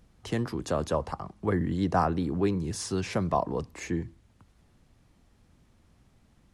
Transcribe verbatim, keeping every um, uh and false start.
天主教教堂位于意大利威尼斯圣保罗区。